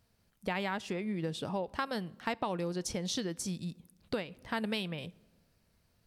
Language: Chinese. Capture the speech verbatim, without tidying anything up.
牙牙学语的时候，他们还保留着前世的记忆，对他的妹妹